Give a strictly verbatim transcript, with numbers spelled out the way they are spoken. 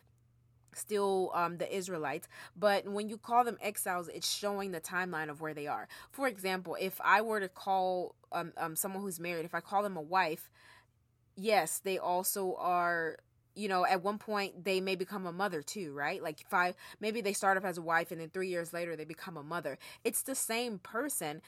still um, the Israelites, but when you call them exiles, it's showing the timeline of where they are. For example, if I were to call um, um, someone who's married, if I call them a wife, yes, they also are, you know, at one point they may become a mother too, right? Like five, maybe they start off as a wife and then three years later they become a mother. It's the same person.